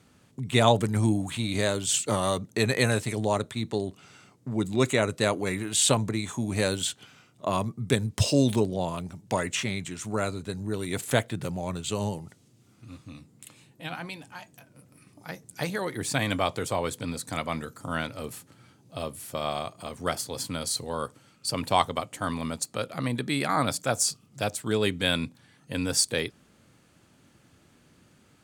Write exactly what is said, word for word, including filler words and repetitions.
Galvin, who he has, uh, and, and I think a lot of people would look at it that way, as somebody who has um, been pulled along by changes rather than really affected them on his own. Mm-hmm. And I mean, I, I I hear what you're saying about there's always been this kind of undercurrent of of uh, of restlessness or some talk about term limits, but I mean, to be honest, that's that's really been in this state